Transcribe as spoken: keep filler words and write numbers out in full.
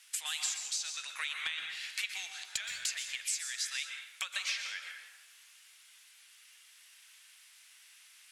Flying saucer, little green men. People don't take it seriously, but they should.